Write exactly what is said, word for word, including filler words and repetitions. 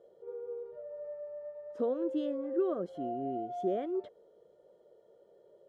从今若许闲